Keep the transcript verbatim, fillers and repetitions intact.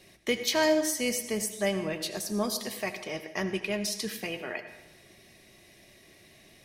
The child sees this language as most effective and begins to favor it.